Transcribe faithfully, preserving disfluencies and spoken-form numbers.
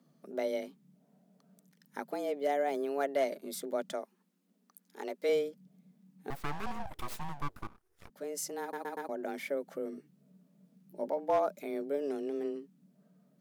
beye akwanya biara nyi wada nsuboto anepe afamani kutofunu bopo kwensina kodonhwe okrum obobo enwebre nonum